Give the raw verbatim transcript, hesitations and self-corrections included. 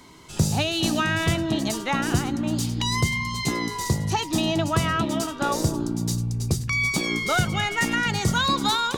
Hey, you wine me and dine me. Take me anywhere I wanna go. But when the night is over,